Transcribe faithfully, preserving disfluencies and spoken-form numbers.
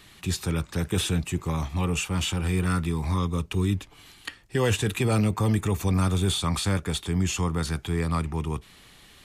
Tisztelettel köszöntjük a Marosvásárhelyi Rádió hallgatóit. Jó estét kívánok, a mikrofonnál az Összhang szerkesztő műsorvezetője, Nagy Bodó.